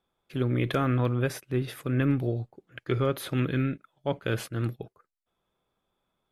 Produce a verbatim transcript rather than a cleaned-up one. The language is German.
Kilometer nordwestlich von Nymburk und gehört zum im Okres Nymburk.